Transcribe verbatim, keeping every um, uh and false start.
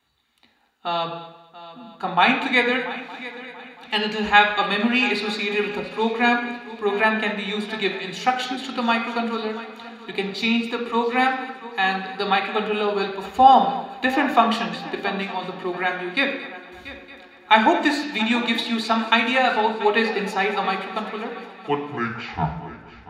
uh, combined together, and it will have a memory associated with a program. Program can be used to give instructions to the microcontroller. You can change the program and the microcontroller will perform different functions depending on the program you give. I hope this video gives you some idea about what is inside a microcontroller. What makes it?